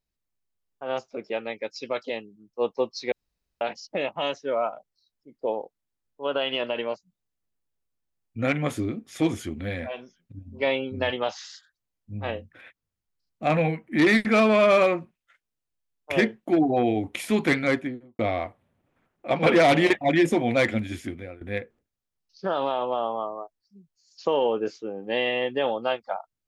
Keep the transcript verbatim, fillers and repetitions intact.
話すときはなんか千葉県とどっちが、みたいな話は結構話題にはなります。なりますそうですよね。意外になります。うん、はい。あの、映画は結構奇想天外というか、あんまりありえ、ありえそうもない感じですよね、あれね。まあまあまあまあまあ。そうですね。でもなんか、